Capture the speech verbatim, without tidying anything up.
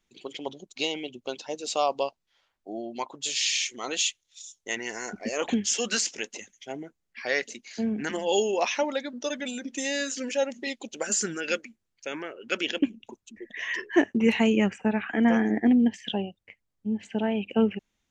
كنت مضغوط جامد وكانت حياتي صعبة، وما كنتش معلش يعني. انا أنا كنت سو ديسبريت يعني، فاهمة حياتي، ان انا امم اوه احاول اجيب درجة الامتياز ومش عارف ايه. كنت بحس ان أنا غبي، فاهمة، غبي غبي كنت كنت دي حقيقة بصراحة. أنا فاهمة. أنا من نفس رأيك، من نفس رأيك أوي.